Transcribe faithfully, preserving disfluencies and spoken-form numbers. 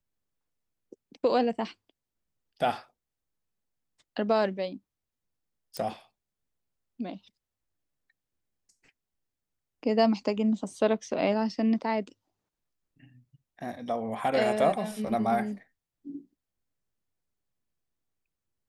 فوق ولا تحت؟ تحت. أربعة وأربعين. صح. ماشي. كده محتاجين نفسرك سؤال عشان نتعادل. آه، لو حضرتك هتعرف انا أم... معاك.